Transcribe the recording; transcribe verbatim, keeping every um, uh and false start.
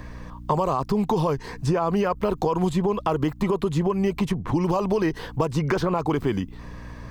আমার আতঙ্ক হয় যে আমি আপনার কর্মজীবন আর ব্যক্তিগত জীবন নিয়ে কিছু ভুলভাল বলে বা জিজ্ঞাসা না করে ফেলি।